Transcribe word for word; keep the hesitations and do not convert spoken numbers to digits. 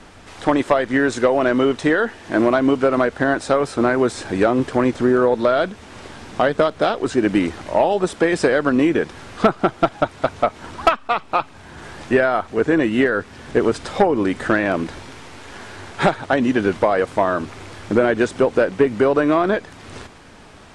twenty-five years ago when I moved here, and when I moved out of my parents' house when I was a young twenty-three year old lad, I thought that was going to be all the space I ever needed. Yeah, within a year it was totally crammed. I needed to buy a farm, and then I just built that big building on it.